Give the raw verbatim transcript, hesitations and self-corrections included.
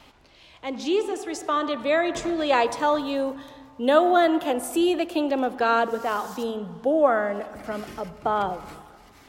And Jesus responded, "Very truly, I tell you, no one can see the kingdom of God without being born from above."